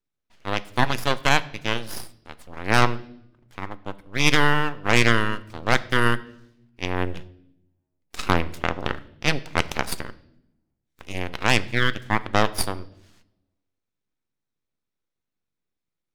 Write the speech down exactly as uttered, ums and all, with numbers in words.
I like to call myself that because that's what I am. Comic book reader, writer, collector, and time traveler, and podcaster. And I am here to talk about some